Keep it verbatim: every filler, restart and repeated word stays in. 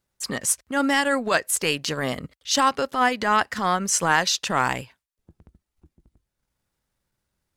business, no matter what stage you're in. Shopify dot com slash try.